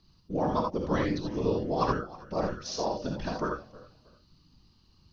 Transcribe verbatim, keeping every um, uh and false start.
Warm up the brains with a little water, butter, salt, and pepper.